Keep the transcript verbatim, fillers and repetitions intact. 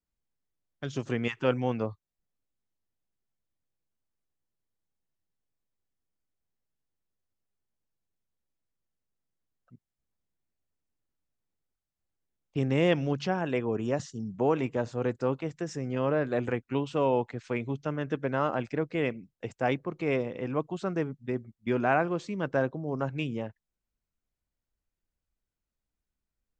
El sufrimiento del mundo. Tiene muchas alegorías simbólicas, sobre todo que este señor, el, el recluso que fue injustamente penado, él creo que está ahí porque él lo acusan de, de violar algo así, matar como unas niñas.